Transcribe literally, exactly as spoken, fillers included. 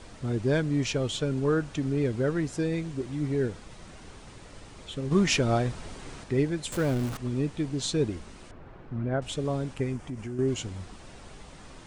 By them you shall send word to me of everything that you hear. So Hushai, David's friend, went into the city when Absalom came to Jerusalem.